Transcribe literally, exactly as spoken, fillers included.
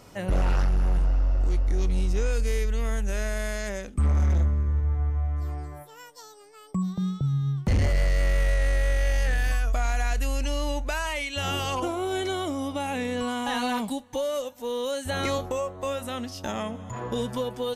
Wake up, he just gave the one that. Para tudo bailão, no bailão. Ela com o popozão e o popozão no chão. O popozão.